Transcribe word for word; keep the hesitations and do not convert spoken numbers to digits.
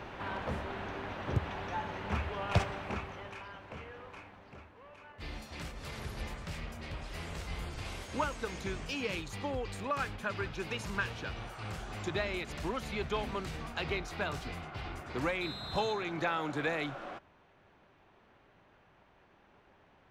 Welcome to E A Sports live coverage of this matchup. Today it's Borussia Dortmund against Belgium. The rain pouring down today.